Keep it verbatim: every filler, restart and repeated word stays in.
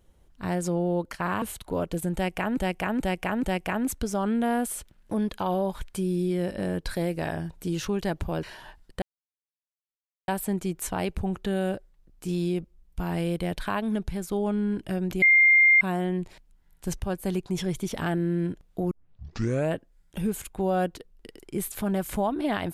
Also Kraftgurte sind da ganz, da ganz, da ganz, da ganz besonders und auch die äh, Träger, die Schulterpolster. Das sind die zwei Punkte, die bei der tragenden Person, ähm, die fallen, das Polster liegt nicht richtig an oder Hüftgurt ist von der Form her einfach